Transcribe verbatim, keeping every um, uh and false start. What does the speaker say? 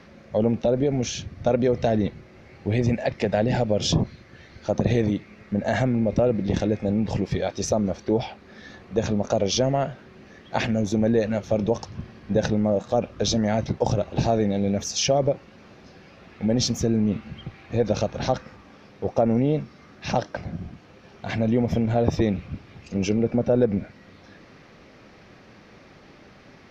علوم التربية مش تربية وتعليم، وهذه نأكد عليها برشا، خاطر هذه من أهم المطالب اللي خلتنا ندخلوا في اعتصام مفتوح داخل مقر الجامعة، احنا وزملائنا فرد وقت داخل مقر الجامعات الأخرى الحاضنة لنفس الشعبة، ومانيش مسلمين. هذا خاطر حق وقانونيا حق. احنا اليوم في النهار الثاني من جملة مطالبنا